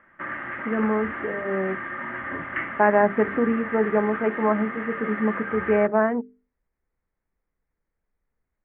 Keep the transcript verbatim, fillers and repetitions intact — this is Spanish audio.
digamos, eh, para hacer turismo, digamos, hay como agencias de turismo que te llevan